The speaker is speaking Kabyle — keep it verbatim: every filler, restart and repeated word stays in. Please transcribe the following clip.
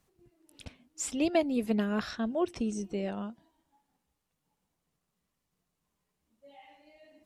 Sliman yebna axxam ur t-yezdiɣ.